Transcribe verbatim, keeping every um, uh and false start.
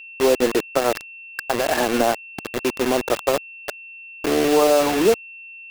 والإشراف على أهم المنطقة، ويمكن